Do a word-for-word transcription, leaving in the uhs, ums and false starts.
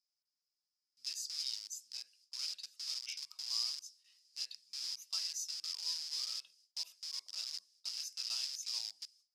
This means that relative motion commands that move by a symbol or a word often work well unless the line is long.